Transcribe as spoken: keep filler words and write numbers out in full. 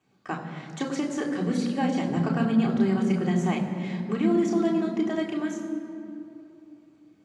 か、直接株式会社中亀にお問い合わせください。無料で相談に乗っていただけます。